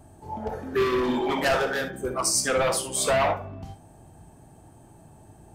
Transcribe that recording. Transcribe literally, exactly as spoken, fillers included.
nomeadamente a Nossa Senhora da Assunção,